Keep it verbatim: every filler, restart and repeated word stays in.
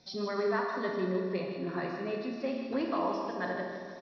where we've absolutely no faith in the housing agency. We've all submitted a